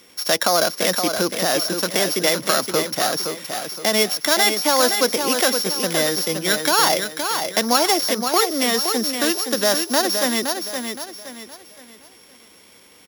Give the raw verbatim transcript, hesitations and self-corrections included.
So I call it a fancy poop test. It's a fancy name for a poop test. And it's going to tell us what the ecosystem is in your gut. And why that's important is, since food's the best medicine, it's